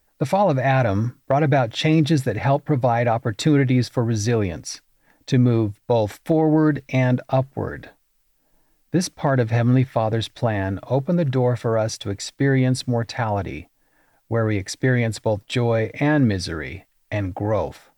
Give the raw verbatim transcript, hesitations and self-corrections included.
The fall of Adam brought about changes that help provide opportunities for resilience, to move both forward and upward. This part of Heavenly Father's plan opened the door for us to experience mortality, where we experience both joy and misery and growth.